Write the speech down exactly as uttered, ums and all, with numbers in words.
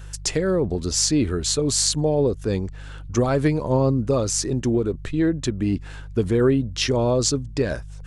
It's terrible to see her, so small a thing, driving on thus into what appeared to be the very jaws of death.